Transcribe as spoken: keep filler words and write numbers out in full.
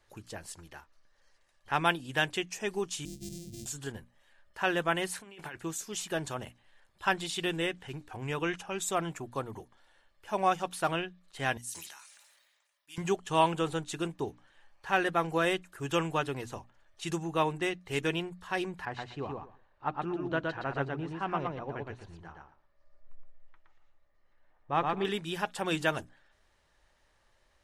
고 있지 않습니다. 다만 이 단체 최고 지휘수들은 탈레반의 승리 발표 수시간 전에 판지시르 내 병력을 철수하는 조건으로 평화 협상을 제안했습니다. 민족저항전선 측은 또 탈레반과의 교전 과정에서 지도부 가운데 대변인 파임 다시와 압둘 우다 자라 장군이 사망했다고 밝혔습니다. 마크 밀리 미 합참의장은